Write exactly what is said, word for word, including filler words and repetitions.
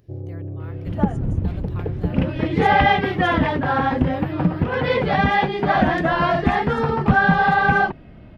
They're in the market. So it's another part of that.